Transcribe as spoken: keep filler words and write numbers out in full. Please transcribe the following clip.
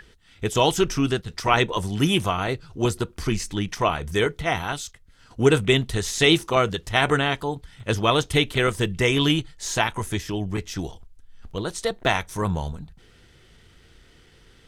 It's also true that the tribe of Levi was the priestly tribe. Their task would have been to safeguard the tabernacle as well as take care of the daily sacrificial ritual. Well, let's step back for a moment.